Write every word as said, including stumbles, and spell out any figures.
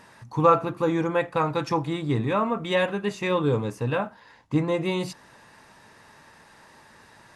Kulaklıkla yürümek kanka çok iyi geliyor ama bir yerde de şey oluyor mesela. Dinlediğin